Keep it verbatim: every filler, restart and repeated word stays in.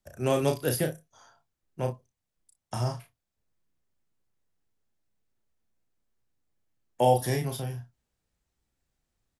No, no, es que, no, ajá, ok, no sabía.